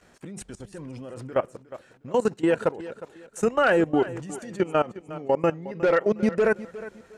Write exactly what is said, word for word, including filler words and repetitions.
В принципе, совсем нужно разбираться. Но затея хорошая. Цена его действительно, ну, она недорогая, он недорогой.